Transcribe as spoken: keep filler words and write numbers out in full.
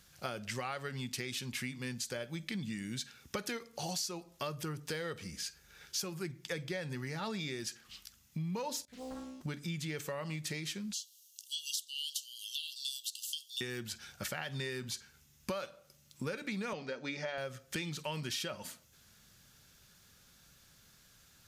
uh, driver mutation treatments that we can use, but there are also other therapies. So the, again, the reality is most with E G F R mutations, nibs, afatinibs, but let it be known that we have things on the shelf